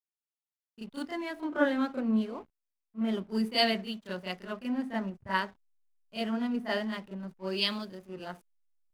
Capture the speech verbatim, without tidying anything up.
Si tú tenías un problema conmigo, me lo pudiste haber dicho. O sea, creo que nuestra amistad era una amistad en la que nos podíamos decir las